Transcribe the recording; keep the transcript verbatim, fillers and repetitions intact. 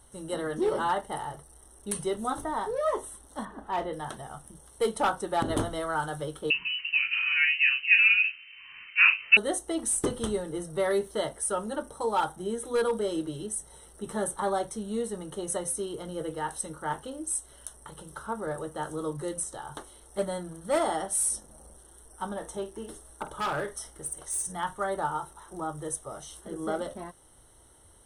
You can get her a new iPad. You did want that? Yes. I did not know. They talked about it when they were on a vacation. So this big sticky unit is very thick, so I'm going to pull off these little babies because I like to use them in case I see any of the gaps and crackings. I can cover it with that little good stuff. And then this, I'm going to take these apart because they snap right off. I love this bush. I love it.